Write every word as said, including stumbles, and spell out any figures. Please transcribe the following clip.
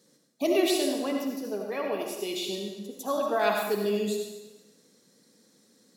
Henderson went into the railway station to telegraph the news